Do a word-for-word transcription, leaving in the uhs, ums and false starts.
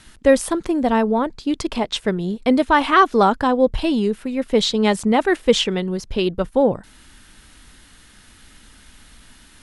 There's something that I want you to catch for me, and if I have luck, I will pay you for your fishing as never fisherman was paid before."